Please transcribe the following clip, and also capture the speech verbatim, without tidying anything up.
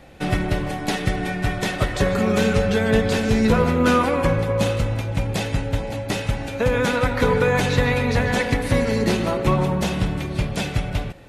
I took a little journey to the unknown, and I come back changed, I can feel it in my bones.